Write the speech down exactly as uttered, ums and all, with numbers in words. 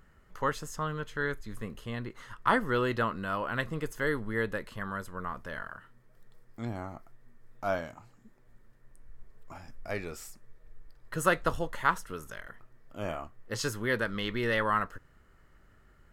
Portia's telling the truth? Do you think Candy? I really don't know, and I think it's very weird that cameras were not there. Yeah, I, I, I just, because like the whole cast was there. Yeah, it's just weird that maybe they were on a